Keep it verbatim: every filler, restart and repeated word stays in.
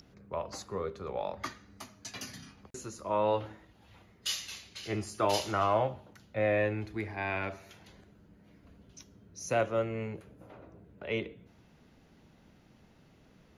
well, screw it to the wall. This is all installed now, and we have seven, eight,